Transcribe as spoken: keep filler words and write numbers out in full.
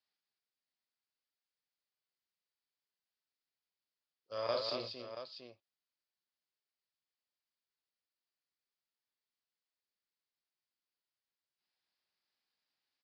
Ah, sim. Ah, sim.